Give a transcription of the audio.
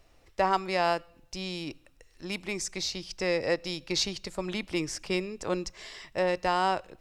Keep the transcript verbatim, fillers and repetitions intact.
Da haben wir die Lieblingsgeschichte, die Geschichte vom Lieblingskind und äh, da